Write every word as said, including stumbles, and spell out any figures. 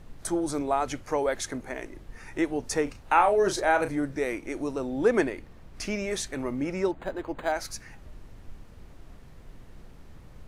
Tools and Logic Pro X Companion. It will take hours out of your day. It will eliminate tedious and remedial technical tasks